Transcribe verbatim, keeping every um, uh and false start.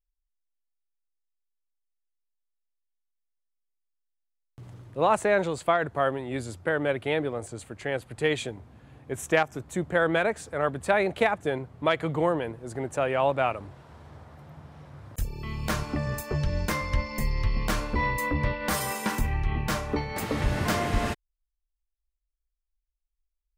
The Los Angeles Fire Department uses paramedic ambulances for transportation. It's staffed with two paramedics, and our battalion captain, Michael Gorman, is going to tell you all about them.